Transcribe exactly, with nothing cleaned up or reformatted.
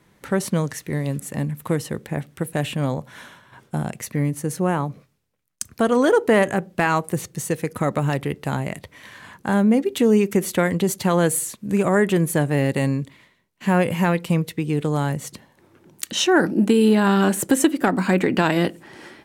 personal experience and, of course, her pe- professional uh, experience as well. But a little bit about the specific carbohydrate diet. Uh, maybe, Julie, you could start and just tell us the origins of it and how it, how it came to be utilized. Sure. The uh, specific carbohydrate diet